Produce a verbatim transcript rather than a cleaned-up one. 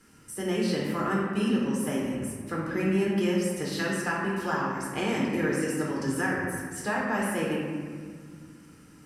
It's the nation for unbeatable savings, from premium gifts to show-stopping flowers and irresistible desserts. Start by saving